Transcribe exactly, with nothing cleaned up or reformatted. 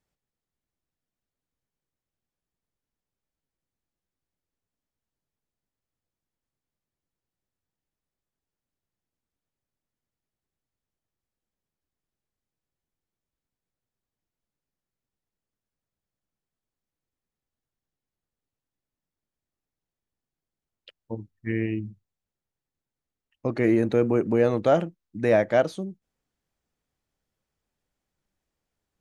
Ok, ok, entonces voy, voy a anotar de a Carson.